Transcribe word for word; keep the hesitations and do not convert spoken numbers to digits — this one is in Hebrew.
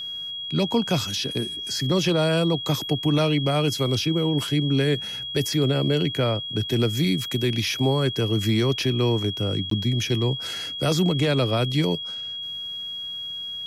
לא כל כך, סגנון שלה היה לא כך פופולרי בארץ, ואנשים היו הולכים לבית ציוני אמריקה בתל אביב, כדי לשמוע את הרביעיות שלו ואת העיבודים שלו, ואז הוא מגיע לרדיו,